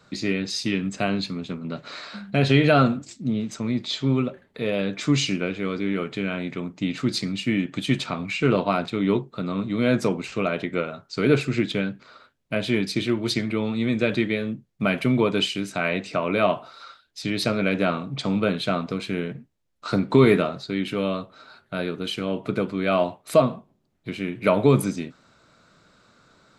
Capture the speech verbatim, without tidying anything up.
一些西人餐什么什么的，但实际上你从一出来，呃，初始的时候就有这样一种抵触情绪，不去尝试的话，就有可能永远走不出来这个所谓的舒适圈。但是其实无形中，因为你在这边买中国的食材调料，其实相对来讲成本上都是很贵的，所以说，呃，有的时候不得不要放，就是饶过自己。